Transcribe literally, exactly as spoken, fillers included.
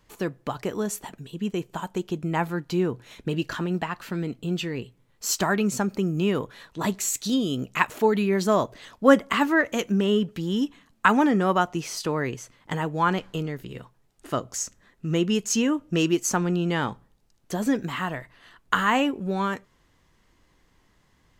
their bucket list that maybe they thought they could never do. Maybe coming back from an injury, starting something new, like skiing at forty years old. Whatever it may be, I want to know about these stories and I want to interview folks. Maybe it's you, maybe it's someone you know. Doesn't matter. I want